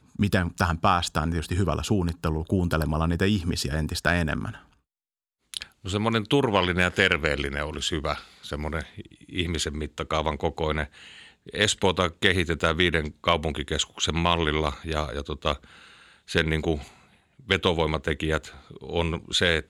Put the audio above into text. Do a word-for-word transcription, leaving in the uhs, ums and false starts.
miten tähän päästään, niin tietysti hyvällä suunnittelulla, kuuntelemalla niitä ihmisiä entistä enemmän. No semmoinen turvallinen ja terveellinen olisi hyvä, semmoinen ihmisen mittakaavan kokoinen. Espoota kehitetään viiden kaupunkikeskuksen mallilla ja, ja tota, sen niin kuin vetovoimatekijät on se,